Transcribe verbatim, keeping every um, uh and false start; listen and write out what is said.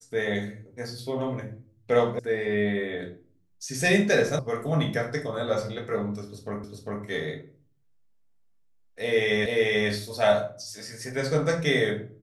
Este, Jesús fue un hombre. Pero este, sí sería interesante poder comunicarte con él, hacerle preguntas, pues, por- pues porque, eh, es- o sea, si, si- si te das cuenta que